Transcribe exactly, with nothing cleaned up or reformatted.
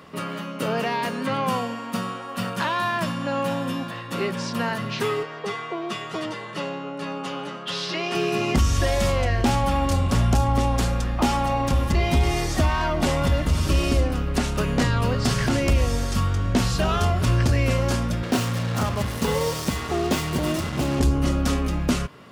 but I know, I know it's not true. She said all things I wanna hear, but now it's clear, so clear, I'm a fool.